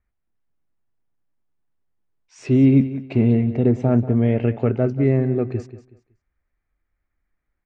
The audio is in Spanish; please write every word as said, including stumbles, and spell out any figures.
Sí, qué interesante. ¿Me recuerdas bien lo que es?